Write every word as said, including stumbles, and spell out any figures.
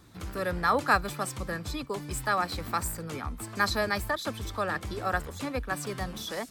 w którym nauka wyszła z podręczników i stała się fascynująca. Nasze najstarsze przedszkolaki oraz uczniowie klas jeden trzy